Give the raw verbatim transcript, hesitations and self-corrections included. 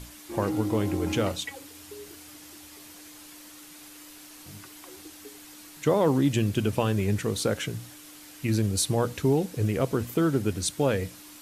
part we're going to adjust. Draw a region to define the intro section. Using the Smart tool in the upper third of the display,